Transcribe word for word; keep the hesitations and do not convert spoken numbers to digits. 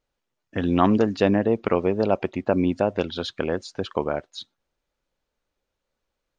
El nom del gènere prové de la petita mida dels esquelets descoberts.